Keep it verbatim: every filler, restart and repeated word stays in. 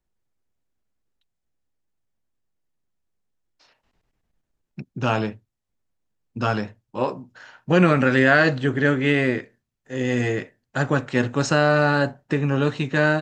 Dale, dale. Oh, bueno, en realidad yo creo que eh, a cualquier cosa tecnológica